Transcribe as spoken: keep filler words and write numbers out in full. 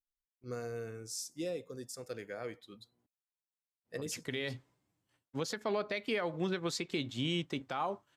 Mas, e aí, quando a edição tá legal e tudo. É Pode nesse crer. Ponto. Você falou até que alguns é você que edita e tal.